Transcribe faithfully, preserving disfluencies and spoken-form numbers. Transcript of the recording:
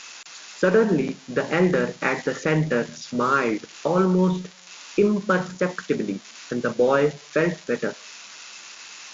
Suddenly the elder at the center smiled almost imperceptibly, and the boy felt better.